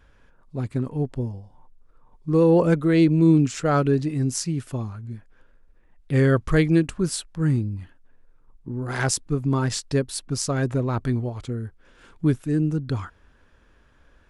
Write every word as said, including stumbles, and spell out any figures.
like an opal, lo, a grey moon shrouded in sea fog, air pregnant with spring, rasp of my steps beside the lapping water, within the dark.